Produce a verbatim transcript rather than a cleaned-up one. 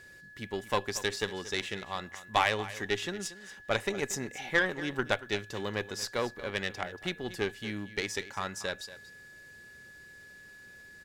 people focus their civilization on vile traditions, but I think it's inherently reductive to limit the scope of an entire people to a few basic concepts